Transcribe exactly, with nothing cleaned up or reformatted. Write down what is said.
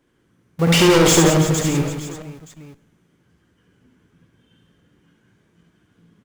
But he also wants to sleep.